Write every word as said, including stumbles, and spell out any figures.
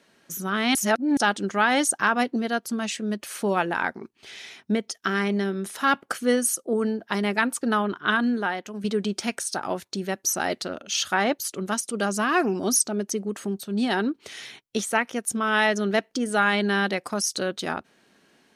sein. Start and Rise arbeiten wir da zum Beispiel mit Vorlagen, mit einem Farbquiz und einer ganz genauen Anleitung, wie du die Texte auf die Webseite schreibst und was du da sagen musst, damit sie gut funktionieren. Ich sag jetzt mal, so ein Webdesigner, der kostet ja